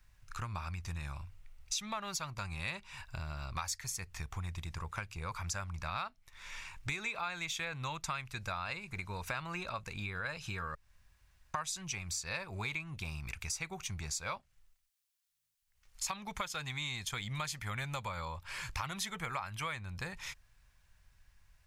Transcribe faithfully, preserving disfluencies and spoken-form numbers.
그런 마음이 드네요. 십만 원 상당의 어, 마스크 세트 보내드리도록 할게요. 감사합니다. Billie Eilish의 No Time to Die, 그리고 Family of the Year의 Hero, Carson James의 Waiting Game, 이렇게 세 곡 준비했어요. 삼구팔사 님이 저 입맛이 변했나 봐요. 단 음식을 별로 안 좋아했는데